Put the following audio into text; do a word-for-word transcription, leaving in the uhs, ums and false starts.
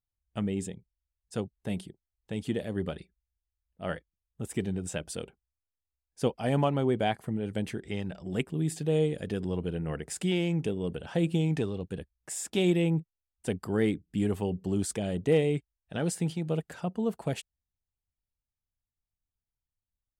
amazing. So thank you. Thank you to everybody. All right, let's get into this episode. So I am on my way back from an adventure in Lake Louise today. I did a little bit of Nordic skiing, did a little bit of hiking, did a little bit of skating. It's a great, beautiful blue sky day. And I was thinking about a couple of questions